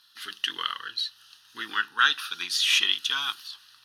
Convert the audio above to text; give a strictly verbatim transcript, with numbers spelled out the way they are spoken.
for two hours. We weren't right for these shitty jobs.